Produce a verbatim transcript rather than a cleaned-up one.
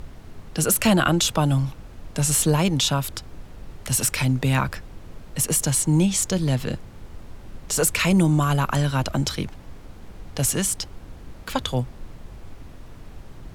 Das ist keine Anspannung, das ist Leidenschaft. Das ist kein Berg, es ist das nächste Level. Das ist kein normaler Allradantrieb. Das ist Quattro.